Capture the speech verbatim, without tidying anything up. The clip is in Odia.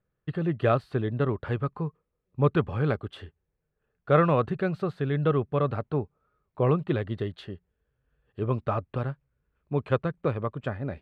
ଆଜିକାଲି ଗ୍ୟାସ୍ ସିଲିଣ୍ଡର ଉଠାଇବାକୁ ମୋତେ ଭୟ ଲାଗୁଛି, କାରଣ ଅଧିକାଂଶ ସିଲିଣ୍ଡର ଉପର ଧାତୁ କଳଙ୍କି ଲାଗିଯାଇଛି, ଏବଂ ତା' ଦ୍ୱାରା ମୁଁ କ୍ଷତାକ୍ତ ହେବାକୁ ଚାହେଁ ନାହିଁ।